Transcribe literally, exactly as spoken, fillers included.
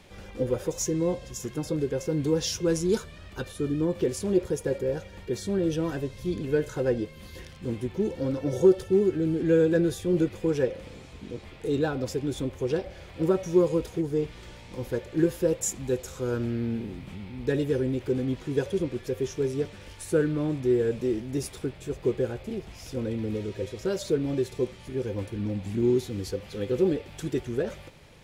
on voit forcément que cet ensemble de personnes doit choisir absolument quels sont les prestataires, quels sont les gens avec qui ils veulent travailler. Donc du coup, on, on retrouve le, le, la notion de projet. Donc, et là, dans cette notion de projet, on va pouvoir retrouver en fait le fait d'être, euh, d'aller vers une économie plus vertueuse. On peut tout à fait choisir seulement des, des, des structures coopératives, si on a une monnaie locale sur ça, seulement des structures éventuellement bio, si on est sur les cantons, mais tout est ouvert.